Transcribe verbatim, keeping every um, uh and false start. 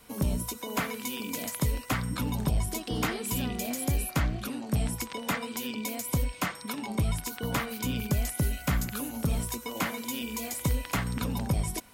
Nasty boy, you nasty. Come on, nasty boy, you nasty. Come on, nasty boy, you nasty. Come on, nasty boy, you nasty. Come on, nasty boy, you nasty. Come on, nasty.